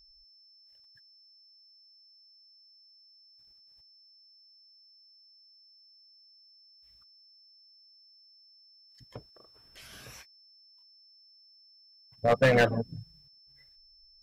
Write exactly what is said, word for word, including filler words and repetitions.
No tengas